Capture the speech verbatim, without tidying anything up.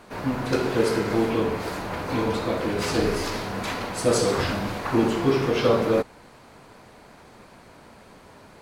Tad pēc tam būtu jums kārtības sēdes sasaukšana. Lūdzu, kurš par šādu